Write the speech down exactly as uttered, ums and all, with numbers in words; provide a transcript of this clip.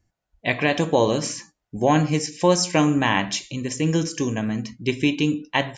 Akratopoulos won his first round match in the singles tournament, defeating adversary